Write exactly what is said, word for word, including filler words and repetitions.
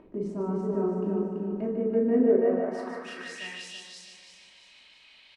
They saw the donkey, and they remembered what the scripture says.